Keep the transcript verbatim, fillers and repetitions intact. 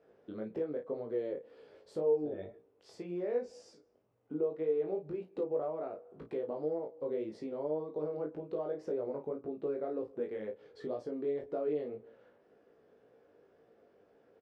¿me entiendes? Como que, so, sí. si es lo que hemos visto por ahora, que vamos, ok, si no cogemos el punto de Alexa y vámonos con el punto de Carlos, de que si lo hacen bien está bien,